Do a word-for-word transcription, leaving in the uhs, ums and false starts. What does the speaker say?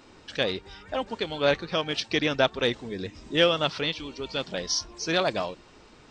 Aí. Era um Pokémon, galera, que eu realmente queria andar por aí com ele. Eu na frente e os outros atrás. Seria legal.